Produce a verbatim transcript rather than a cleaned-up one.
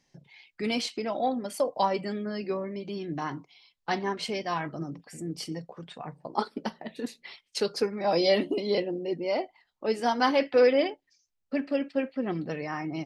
Güneş bile olmasa o aydınlığı görmeliyim ben. Annem şey der bana, bu kızın içinde kurt var falan der. Hiç oturmuyor yerine, yerinde diye. O yüzden ben hep böyle pır pır pır pırımdır yani.